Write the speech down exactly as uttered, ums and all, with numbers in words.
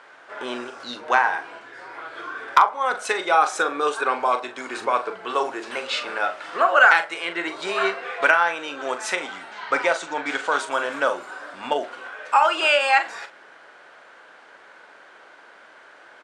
N E Y. I want to tell y'all something else that I'm about to do that's about to blow the nation up. Blow it up. At the end of the year, but I ain't even going to tell you. But guess who's going to be the first one to know? Mocha. Oh, yeah.